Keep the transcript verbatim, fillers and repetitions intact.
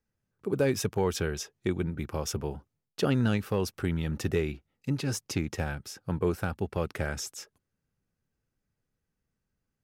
But without supporters, it wouldn't be possible. Join Nightfalls Premium today in just two taps on both Apple Podcasts